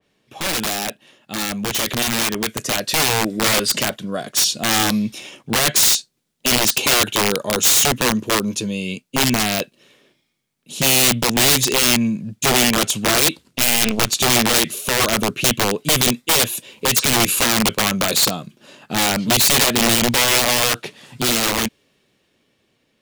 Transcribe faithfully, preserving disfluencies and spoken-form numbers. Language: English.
part of that, um, which I commemorated with the tattoo, was Captain Rex. Um, Rex and his character are super important to me in that he believes in doing what's right and what's doing right for other people, even if it's going to be frowned upon by some. Um, you see that in the Umbara arc, you know,